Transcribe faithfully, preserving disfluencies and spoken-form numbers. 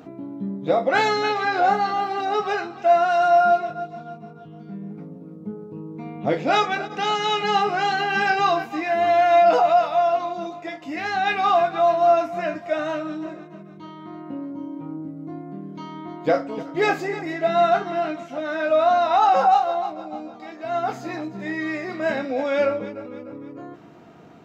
Se aprende la ventana, hay la ventana de los cielos que quiero yo acercarme, ya tus pies sin tirarme al suelo, que ya sin ti me muero.